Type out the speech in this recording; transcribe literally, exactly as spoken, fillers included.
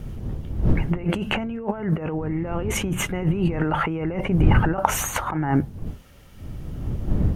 Dagi kan yuɣal-d ar wallaɣ-is yettnadi gar lexyalat i d-yexleq s ssexmam.